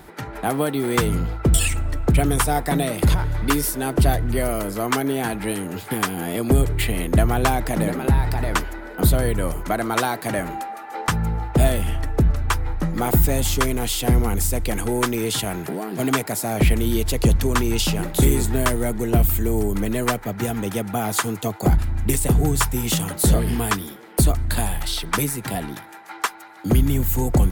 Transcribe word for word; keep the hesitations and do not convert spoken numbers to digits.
That body way. Tramin Sakane. These Snapchat girls, all money I dream. I'm milk train, them I like them. I'm sorry though, but I'm I like them. Hey. My first show in a shine one, second whole nation. Wanna make a session, you check your donation. Please no regular flow. Many rapper be a mega bass on Tokwa. This a whole station. Talk money, talk cash, basically. Meaningful content.